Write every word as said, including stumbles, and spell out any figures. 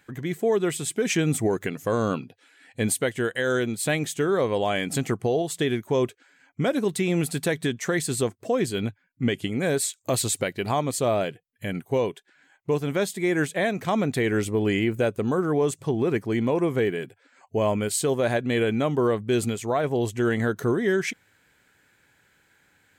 before their suspicions were confirmed. Inspector Aaron Sangster of Alliance Interpol stated, quote, medical teams detected traces of poison, making this a suspected homicide, end quote. Both investigators and commentators believe that the murder was politically motivated. While Miz Silva had made a number of business rivals during her career, she